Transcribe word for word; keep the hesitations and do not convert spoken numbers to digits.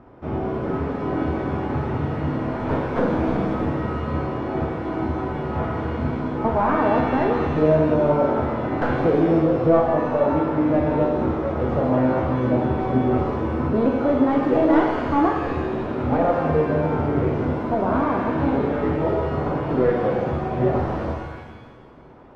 Oh wow, okay. Dan keinginan drop of liquid nitrogen is minus degrees. Liquid nitrogen, how much? Minus degrees. Oh wow, okay. Very cool. Yeah.